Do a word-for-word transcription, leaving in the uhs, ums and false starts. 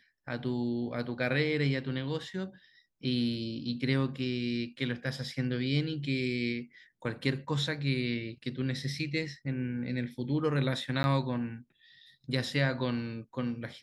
a tu, a tu carrera y a tu negocio. Y, y creo que, que lo estás haciendo bien y que cualquier cosa que, que tú necesites en, en el futuro relacionado con, ya sea con, con la